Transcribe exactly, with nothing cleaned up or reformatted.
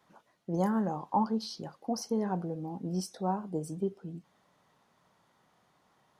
vient alors enrichir considérablement l'histoire des idées politiques.